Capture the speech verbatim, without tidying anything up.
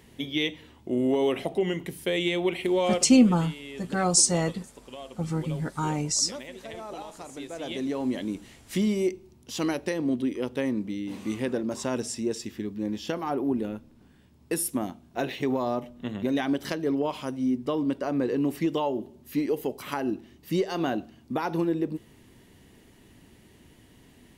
Fatima, the girl said, averting her eyes. شمعتين مضيئتين بهذا المسار السياسي في لبنان. الشمعة الأولى اسمها الحوار، يلي عم تخلي الواحد يضل متأمل إنه في ضوء، في أفق حل، في أمل بعد هون اللبنان.